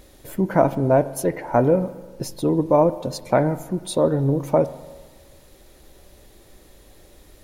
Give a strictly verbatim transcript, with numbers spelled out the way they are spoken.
Der Flughafen Leipzig-Halle ist so gebaut, dass kleine Flugzeuge notfalls